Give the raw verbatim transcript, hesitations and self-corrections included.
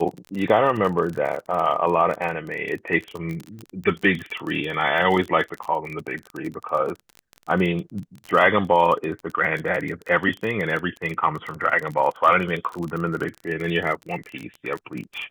you got to remember that uh, a lot of anime, it takes from the big three, and I, I always like to call them the big three because, I mean, Dragon Ball is the granddaddy of everything, and everything comes from Dragon Ball, so I don't even include them in the big three. And then you have One Piece, you have Bleach,